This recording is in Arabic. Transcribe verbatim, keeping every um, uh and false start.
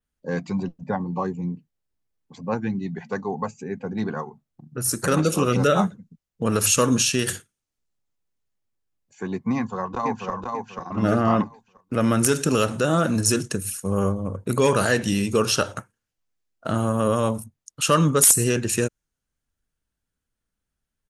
آه، تنزل تعمل دايفنج. بس الدايفنج بيحتاجوا بس ايه تدريب الاول. بس الكلام ده في تقعد كده بتاع الغردقة ولا في شرم الشيخ؟ في الاثنين، في الغردقه وفي شرم. انا نزلت عملت أنا لما نزلت الغردقة نزلت في آه، إيجار عادي، إيجار شقة. آه شرم بس هي اللي فيها